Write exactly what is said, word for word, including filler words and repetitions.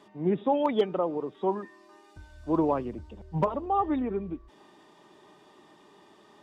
மிசோ என்ற ஒரு சொல் உருவாகியிருக்கிறது. பர்மாவில் இருந்து